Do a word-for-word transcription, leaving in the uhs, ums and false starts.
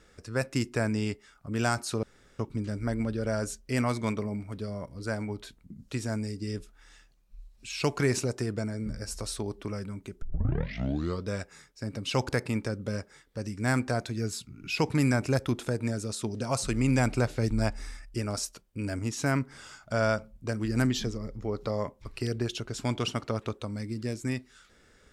vetíteni, ami látszólag sok mindent megmagyaráz. Én azt gondolom, hogy a, az elmúlt tizennégy év sok részletében ezt a szót tulajdonképpen súlya, de szerintem sok tekintetben pedig nem, tehát hogy ez sok mindent le tud fedni ez a szó, de az, hogy mindent lefedne, én azt nem hiszem, de ugye nem is ez volt a kérdés, csak ezt fontosnak tartottam megjegyezni,